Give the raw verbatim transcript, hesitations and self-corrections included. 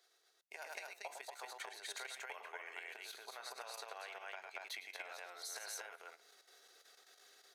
Yeah, I think, I think office culture is a strange one, really, because when I started back in two thousand seven,